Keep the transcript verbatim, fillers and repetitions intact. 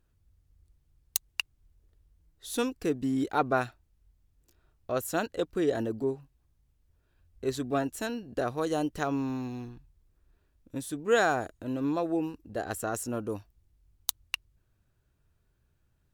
Sum kabii aba. Ɔsan apue anadwo. Asubɔnten da hɔ yantamm. Nsubura a nnomma wom da asase no do.